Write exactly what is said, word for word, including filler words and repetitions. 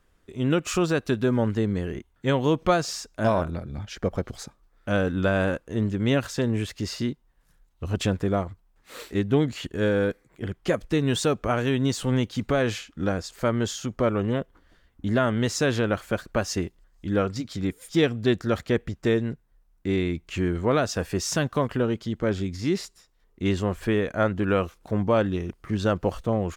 Une autre chose à te demander, Mary. Et on repasse à... Oh là là, je suis pas prêt pour ça. Euh, la, une des meilleures scènes jusqu'ici. Retiens tes larmes. Et donc, euh, le capitaine Usopp a réuni son équipage, la fameuse soupe à l'oignon. Il a un message à leur faire passer. Il leur dit qu'il est fier d'être leur capitaine et que voilà, ça fait cinq ans que leur équipage existe et ils ont fait un de leurs combats les plus importants,